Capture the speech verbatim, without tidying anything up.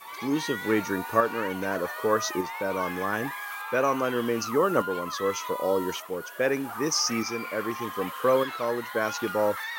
exclusive wagering partner, and that, of course, is BetOnline. BetOnline remains your number one source for all your sports betting this season. Everything from pro and college basketball